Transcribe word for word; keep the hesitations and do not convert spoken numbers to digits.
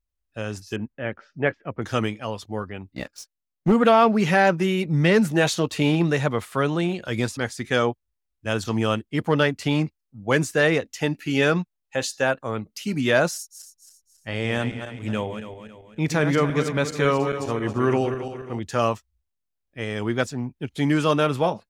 as the next, next up-and-coming Ellis Morgan. Yes. Moving on, we have the men's national team. They have a friendly against Mexico. That is going to be on April nineteenth, Wednesday at ten p.m. Catch that on T B S. And we know anytime you go against Mexico, it's going to be brutal, it's going to be tough. And we've got some interesting news on that as well.